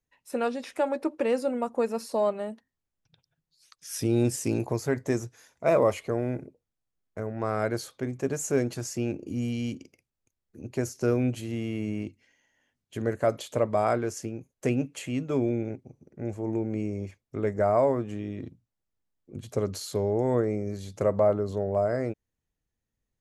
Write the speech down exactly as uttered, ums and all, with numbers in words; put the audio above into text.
Senão a gente fica muito preso numa coisa só, né? Sim, sim, com certeza. Ah, eu acho que é um, é uma área super interessante, assim, e em questão de, de mercado de trabalho, assim, tem tido um, um volume legal de, de traduções, de trabalhos online.